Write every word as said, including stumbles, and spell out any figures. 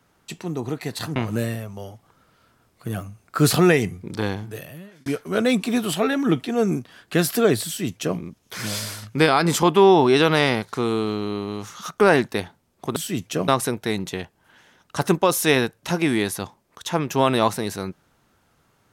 십 분도 그렇게 참 음. 네, 뭐 그냥 그 설레임. 네. 네. 연예인끼리도 설렘을 느끼는 게스트가 있을 수 있죠. 네. 네, 아니 저도 예전에 그 학교 다닐 때 고등학생 수 있죠. 고등학생 때 이제 같은 버스에 타기 위해서 참 좋아하는 여학생이 있었는데